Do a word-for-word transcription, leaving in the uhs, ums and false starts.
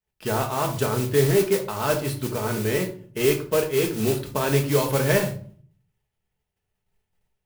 کیا آپ جانتے ہیں کہ آج اس دکان میں ایک پر ایک مفت پانے کی آفر ہے؟